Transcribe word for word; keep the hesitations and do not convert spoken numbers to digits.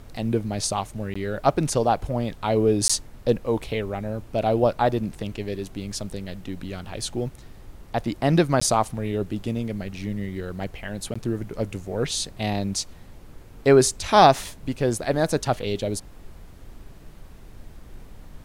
end of my sophomore year. Up until that point, I was an okay runner, but I, wa- I didn't think of it as being something I'd do beyond high school. At the end of my sophomore year, beginning of my junior year, my parents went through a, a divorce, and it was tough because, I mean, that's a tough age. I was